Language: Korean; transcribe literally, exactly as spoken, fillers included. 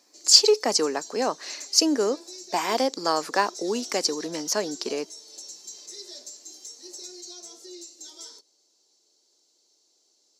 칠 위까지 올랐고요. 싱글 Bad at Love가 오 위까지 오르면서 인기를